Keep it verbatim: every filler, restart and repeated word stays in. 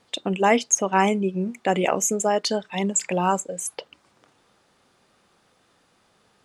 und leicht zu reinigen, da die Außenseite reines Glas ist.